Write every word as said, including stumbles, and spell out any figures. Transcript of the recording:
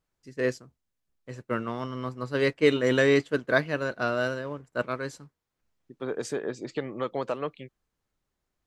Sí sé eso. Ese, pero no, no, no, no sabía que él, él había hecho el traje a, a Daredevil. Está raro eso. Y pues ese, es, es que no, como tal, no, King